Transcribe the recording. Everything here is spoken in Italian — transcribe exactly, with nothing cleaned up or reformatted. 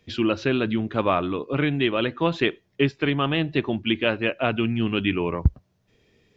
sulla sella di un cavallo rendeva le cose estremamente complicate ad ognuno di loro.